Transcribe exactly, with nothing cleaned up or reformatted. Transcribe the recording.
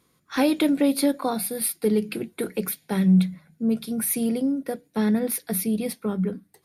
Higher temperature causes the liquid to expand, making sealing the panels a serious problem.